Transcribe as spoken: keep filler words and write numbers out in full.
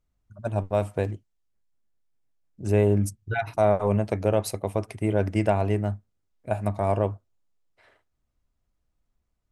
عملها بقى في بالي، زي السباحة وإن أنت تجرب ثقافات كتيرة جديدة علينا إحنا كعرب.